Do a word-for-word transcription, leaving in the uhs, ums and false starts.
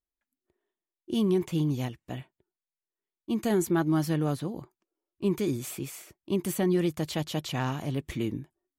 Ingenting hjälper. Inte ens Mademoiselle Oiseau. Inte Isis. Inte Señorita Cha-Cha-Cha eller Plum.